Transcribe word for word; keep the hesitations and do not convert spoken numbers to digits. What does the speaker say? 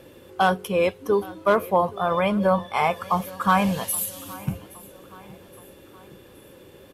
A cape to perform a random act of kindness.